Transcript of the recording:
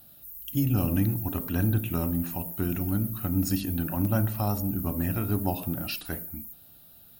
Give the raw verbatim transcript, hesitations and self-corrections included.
E-Learning oder Blended Learning Fortbildungen können sich in den Online-Phasen über mehrere Wochen erstrecken.